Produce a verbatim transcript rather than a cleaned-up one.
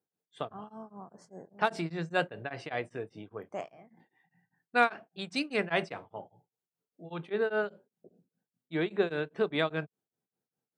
算嘛。哦，是。他其实就是在等待下一次的机会。对。那以今年来讲，吼，我觉得有一个特别要跟